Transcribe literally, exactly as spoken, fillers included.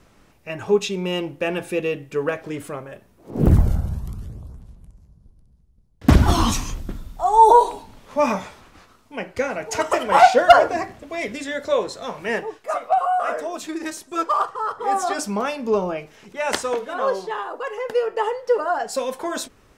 and Ho Chi Minh benefited directly from it. Oh! Oh! Wow. Oh my God, I tucked in my shirt. What the heck? Wait, these are your clothes. Oh man. Oh, come on. I told you this book, it's just mind-blowing. Yeah, so, you know. Gosha, what have you done to us? So, of course,